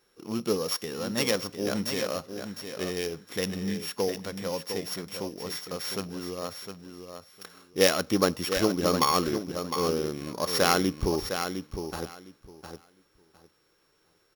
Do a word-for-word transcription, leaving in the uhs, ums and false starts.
udbedre skaderne, ikke? Altså bruge dem til at øh, plante ny skov, der kan optage C O to og, og så videre, og så videre. Ja, og det var en diskussion, vi havde meget løbende, øhm, og særligt på, særligt på